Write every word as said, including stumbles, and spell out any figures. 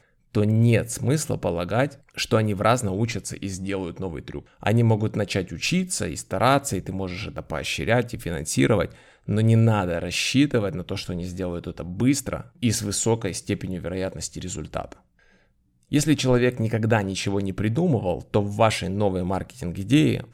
то нет смысла полагать, что они враз научатся и сделают новый трюк. Они могут начать учиться и стараться, и ты можешь это поощрять и финансировать, но не надо рассчитывать на то, что они сделают это быстро и с высокой степенью вероятности результата. Если человек никогда ничего не придумывал, то в вашей новой маркетинг-идее